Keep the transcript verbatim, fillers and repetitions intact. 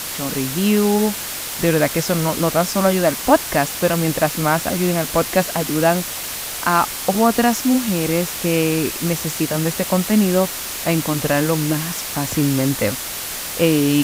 son review. De verdad que eso no, no tan solo ayuda al podcast, pero mientras más ayuden al podcast, ayudan a otras mujeres que necesitan de este contenido a encontrarlo más fácilmente. Eh,